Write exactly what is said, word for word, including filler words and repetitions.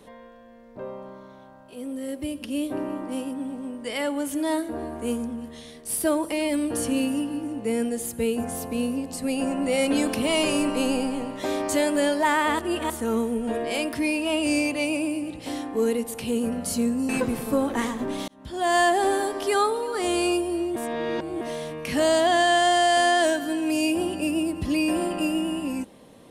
In the beginning, there was nothing so empty than the space between. Then you came in, turned the light on, and created what it came to be. Before I pluck your wings, cover me, please.